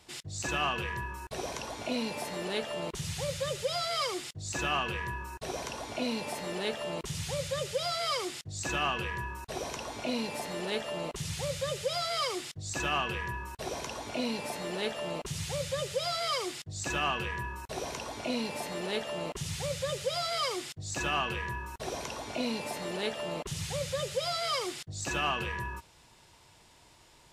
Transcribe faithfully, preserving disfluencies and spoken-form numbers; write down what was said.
Solid. It's liquid. It's a gas. Solid. It's liquid. It's a gas. Solid. It's liquid. It's a gas. Solid. It's liquid. It's a gas. Solid. It's liquid. It's a gas. Solid. It's liquid. It's a gas. Solid.